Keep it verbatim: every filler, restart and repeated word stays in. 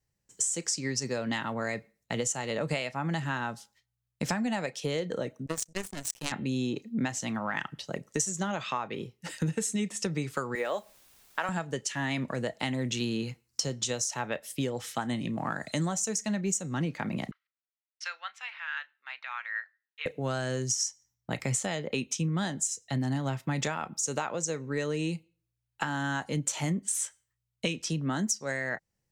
six years ago now where I, I decided, okay, if I'm going to have, if I'm going to have a kid, like this business can't be messing around. Like this is not a hobby. This needs to be for real. I don't have the time or the energy to just have it feel fun anymore, unless there's going to be some money coming in. So once I had my daughter, it was, like I said, eighteen months, and then I left my job. So that was a really uh, intense eighteen months where